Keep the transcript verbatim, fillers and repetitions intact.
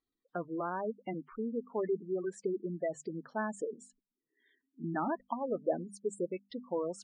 of live and pre-recorded real estate investing classes. Not all of them specific to Coral